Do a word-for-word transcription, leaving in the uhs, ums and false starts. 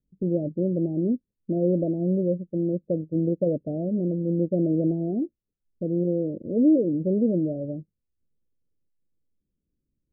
जाती है बनानी। मैं ये बनाऊंगी जैसे तुमने इसका बूंदी का बताया, मैंने बूंदी का नहीं बनाया है, पर ये ये भी जल्दी बन जाएगा।